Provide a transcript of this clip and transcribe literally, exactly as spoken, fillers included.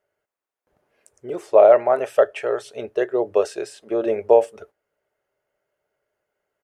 New Flyer manufactures integral buses, building both the